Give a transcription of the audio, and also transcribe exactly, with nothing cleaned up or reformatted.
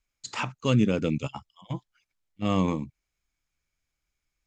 탑건이라든가 어? 어,